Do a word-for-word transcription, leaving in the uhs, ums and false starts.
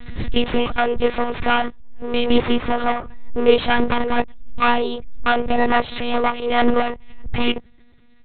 इथे अंत्यसंस्कार बीबीसीसह देशांतर्गत आणि आंतरराष्ट्रीय वाहिन्यांवर थेट